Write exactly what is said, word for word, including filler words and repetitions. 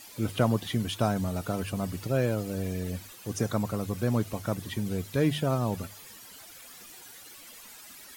אלף תשע מאות תשעים ושתיים, הלהקה הראשונה ביטרייר, הוציאה כמה קלטות דמו, התפרקה ב-תשעים ותשע, או ב...